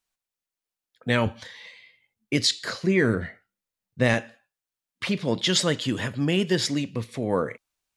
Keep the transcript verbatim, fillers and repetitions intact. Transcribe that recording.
Now, it's clear that people just like you have made this leap before.